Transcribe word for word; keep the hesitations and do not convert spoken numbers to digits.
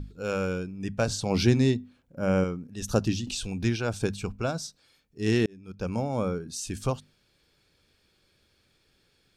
euh, n'est pas sans gêner euh, les stratégies qui sont déjà faites sur place, et notamment euh, s'efforce